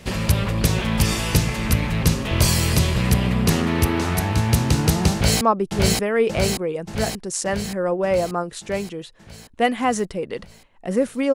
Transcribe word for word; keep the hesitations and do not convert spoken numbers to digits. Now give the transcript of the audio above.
Ma became very angry and threatened to send her away among strangers, then hesitated, as if realizing